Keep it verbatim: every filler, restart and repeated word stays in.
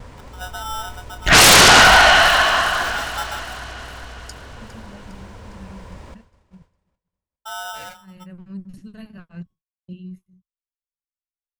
Era muito legal.